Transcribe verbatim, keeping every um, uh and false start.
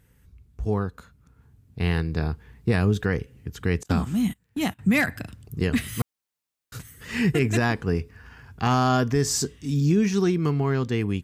pork, and uh, yeah, it was great. It's great stuff. Oh man, yeah, America. Yeah, exactly. Uh, this usually Memorial Day week